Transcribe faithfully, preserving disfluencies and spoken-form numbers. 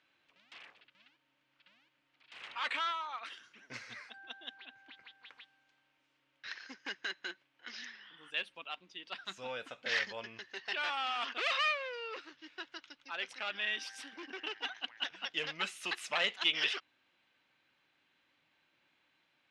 A K! Selbstmordattentäter. So, jetzt habt ihr gewonnen. Ja! Alex kann nicht. Ihr müsst zu zweit gegen mich